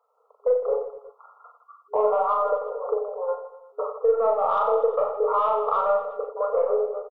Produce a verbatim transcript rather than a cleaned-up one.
Und dann haben wir das Thema bearbeitet, was wir haben, aber das Modell